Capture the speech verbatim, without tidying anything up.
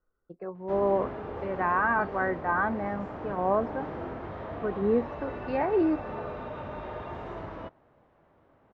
Que eu vou esperar, aguardar, né, ansiosa por isso, e é isso.